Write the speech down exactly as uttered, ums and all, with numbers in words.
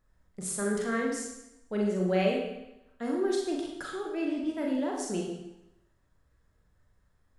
And sometimes, when he's away, I almost think it can't really be that he loves me.